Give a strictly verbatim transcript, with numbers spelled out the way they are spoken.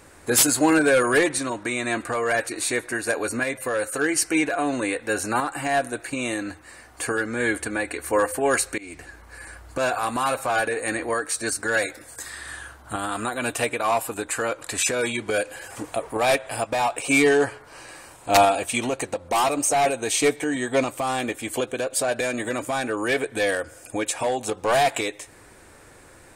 This is one of the original B and M Pro ratchet shifters that was made for a three-speed only. It does not have the pin to remove to make it for a four-speed, but I modified it and it works just great. Uh, I'm not going to take it off of the truck to show you, but right about here, uh, if you look at the bottom side of the shifter, you're going to find, if you flip it upside down, you're going to find a rivet there which holds a bracket